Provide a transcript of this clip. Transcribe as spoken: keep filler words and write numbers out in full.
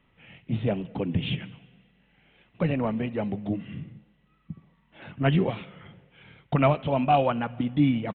is unconditional. Ngoja niwaambie jambo gumu. Unajua kuna watu ambao wana bidii ya